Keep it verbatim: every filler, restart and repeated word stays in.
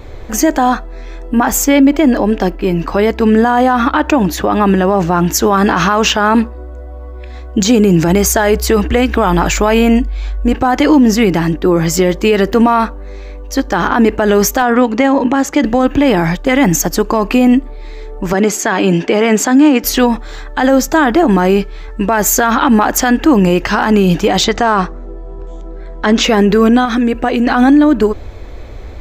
Zeta Mase miten om takin khoya tumlaya atong chuangam lawa wang chuan a hausham Jinin Vanessa chu playground a shwain mi pate umzui dan tur zirtir tuma chuta ami palo star ruk deu basketball player Terence Sachukokin Vanessa in Terence ange chu alo star deu mai basa ama chantu ngei kha ani ti asheta Anchanduna mi pa in angan lo du